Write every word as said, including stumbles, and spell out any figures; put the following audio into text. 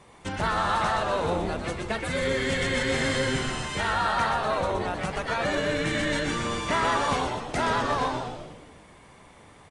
太郎が飛び立つ、太郎が戦う。